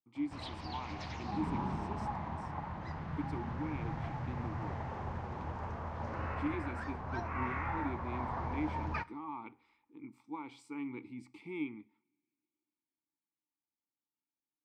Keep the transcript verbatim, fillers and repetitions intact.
Jesus' life and his existence puts a wedge in the world. Jesus is the reality of the incarnation of God in flesh, saying that he's king,